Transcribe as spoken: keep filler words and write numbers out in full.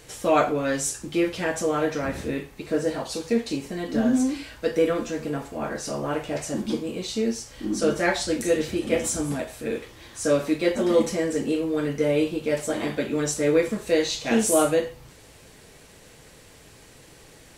thought was give cats a lot of dry food because it helps with their teeth, and it does, mm-hmm. but they don't drink enough water. So a lot of cats have mm-hmm. kidney issues. Mm-hmm. So it's actually good if he gets some wet food. So if you get the okay. little tins and even one a day, he gets like, but you want to stay away from fish. Cats He's, love it.